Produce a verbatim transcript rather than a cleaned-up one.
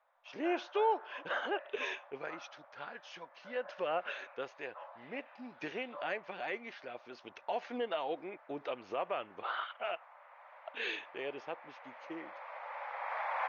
Schläfst du? Weil ich total schockiert war, dass der mittendrin einfach eingeschlafen ist mit offenen Augen und am Sabbern war. Naja, das hat mich gekillt.